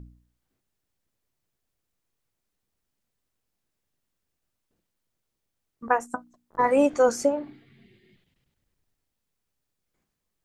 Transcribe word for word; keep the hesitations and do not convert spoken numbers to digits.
Bastante clarito, sí.